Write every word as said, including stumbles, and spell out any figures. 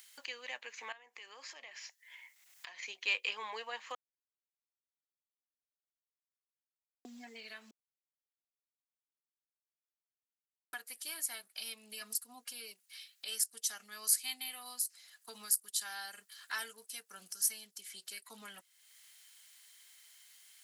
que dura aproximadamente dos horas. Así que es un muy buen fondo. Me alegra mucho. Aparte que, o sea, em, digamos como que escuchar nuevos géneros, como escuchar algo que de pronto se identifique como lo